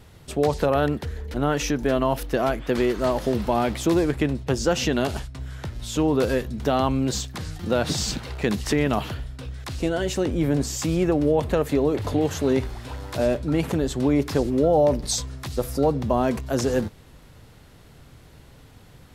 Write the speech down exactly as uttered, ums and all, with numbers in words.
It's water in, and that should be enough to activate that whole bag so that we can position it so that it dams this container. You can actually even see the water, if you look closely, uh, making its way towards the flood bag as it